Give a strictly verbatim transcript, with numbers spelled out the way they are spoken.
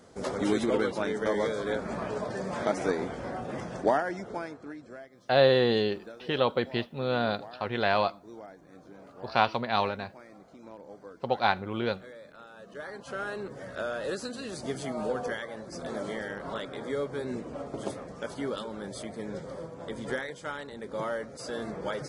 You would have been playing Starbucks. Yeah. I see. Why are you playing three dragons? ไอ้ที่เราไปพิชเมื่อคราวที่แล้วอ่ะลูกค้าเขาไม่เอาแล้วนะเขาบอกอ่านไม่รู้เรื่อง Dragon Shrine, uh, it essentially just gives you more dragons in a mirror. Like, if you open just a few elements, you can, if you Dragon Shrine into guard, send white